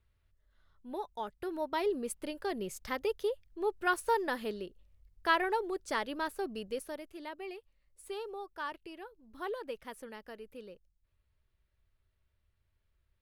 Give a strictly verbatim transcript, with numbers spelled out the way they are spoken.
ମୋ ଅଟୋମୋବାଇଲ୍ ମିସ୍ତ୍ରୀଙ୍କ ନିଷ୍ଠା ଦେଖି ମୁଁ ପ୍ରସନ୍ନ ହେଲି, କାରଣ ମୁଁ ଚାରି ମାସ ବିଦେଶରେ ଥିଲାବେଳେ ସେ ମୋ କାର୍‌ଟିର ଭଲ ଦେଖାଶୁଣା କରିଥିଲେ।